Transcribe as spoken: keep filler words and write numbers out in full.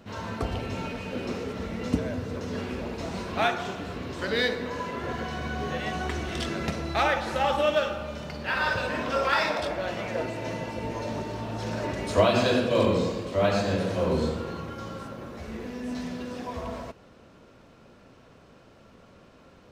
Aç. Senin. Aç. Sağ sola. Tricep pose. Tricep pose.